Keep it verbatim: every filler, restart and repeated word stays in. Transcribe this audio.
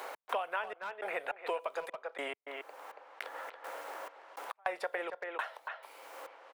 ก่อนหน้านี้ยังเห็นตัวปกติปกติใครจะไปรู้